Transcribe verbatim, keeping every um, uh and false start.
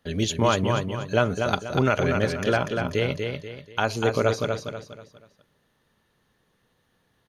El mismo, el mismo año, año lanza, lanza una remezcla, remezcla de, de As de Corazón.